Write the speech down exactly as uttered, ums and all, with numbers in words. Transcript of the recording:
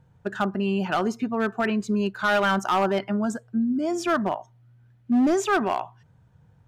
the company, had all these people reporting to me, car allowance, all of it, and was miserable, miserable.